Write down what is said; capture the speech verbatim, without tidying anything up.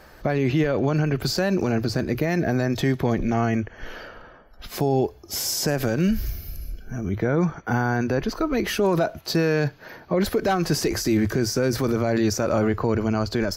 Value here one hundred percent, one hundred percent again, and then two point nine four seven. There we go. And uh, just got to make sure that uh, I'll just put down to sixty because those were the values that I recorded when I was doing that.